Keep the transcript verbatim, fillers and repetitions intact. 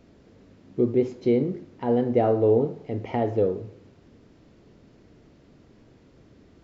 Robitussin Alain Delon and Pezzo